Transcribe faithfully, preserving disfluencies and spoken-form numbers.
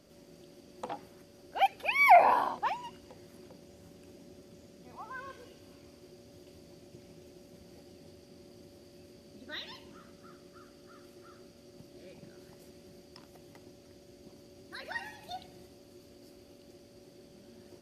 Good girl! Here, one more puppy. Did you find it? There you go. Hi, guys!